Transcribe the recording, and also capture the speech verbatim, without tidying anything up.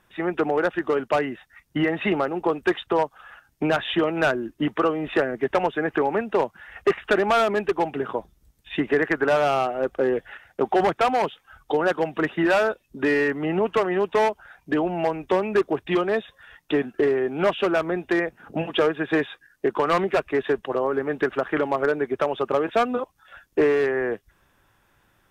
crecimiento demográfico del país y encima en un contexto nacional y provincial en el que estamos en este momento, extremadamente complejo. Si querés que te la haga, eh, ¿cómo estamos? Con una complejidad de minuto a minuto de un montón de cuestiones que eh, no solamente muchas veces es económica, que es el, probablemente el flagelo más grande que estamos atravesando, eh,